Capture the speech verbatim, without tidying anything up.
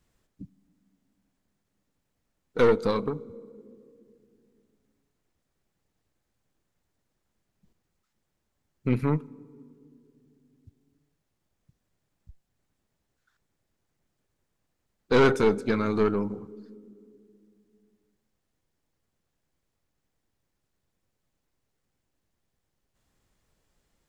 Evet abi. Hı hı. Evet evet, genelde öyle oluyor.